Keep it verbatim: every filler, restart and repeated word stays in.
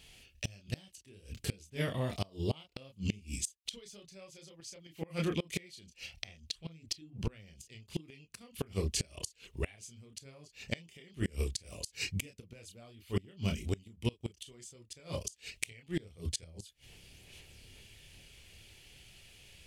And that's good, because there are a lot of me's. Choice Hotels has over seventy-four hundred locations and twenty-two brands, including Comfort Hotels, Radisson Hotels, and Cambria Hotels. Get the best value for your money when you book with Choice Hotels. Cambria Hotels.